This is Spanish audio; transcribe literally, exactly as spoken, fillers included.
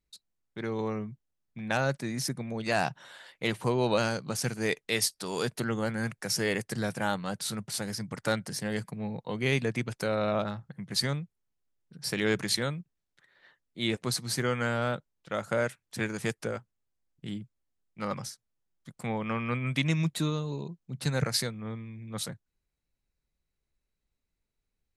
pero nada te dice como ya, el juego va, va a ser de esto, esto es lo que van a tener que hacer, esta es la trama, estos son los personajes importantes, sino que es como, ok, la tipa está en prisión, salió de prisión y después se pusieron a trabajar, salir de fiesta y nada más. Es como, no, no, no tiene mucho, mucha narración, no, no sé.